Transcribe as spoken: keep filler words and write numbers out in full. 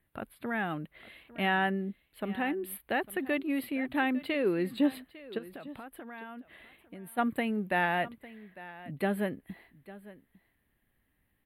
putzed around. And sometimes that's a good use of your time too, is just just to putz around in something that doesn't doesn't